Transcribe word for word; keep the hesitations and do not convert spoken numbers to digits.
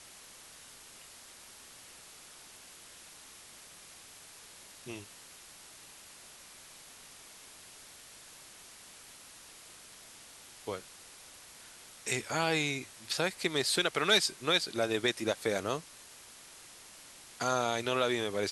Mm. Bueno. Eh, ay, ¿sabes qué me suena? Pero no es, no es la de Betty la Fea, ¿no? Ay, no la vi, me parece.